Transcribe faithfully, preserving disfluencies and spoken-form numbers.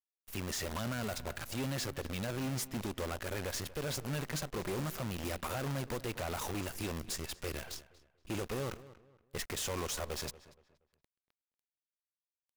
Fin de semana, las vacaciones, a terminar el instituto, la carrera, si esperas a tener casa propia, una familia, a pagar una hipoteca, a la jubilación, si esperas. Y lo peor es que solo sabes esto.